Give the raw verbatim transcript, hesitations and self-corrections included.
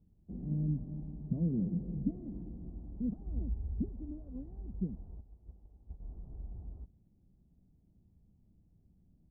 And Charlie. Yeah! Wow! Listen to that reaction!